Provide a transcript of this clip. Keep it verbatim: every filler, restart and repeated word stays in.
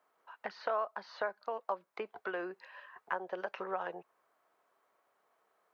I saw a circle of deep blue and the little round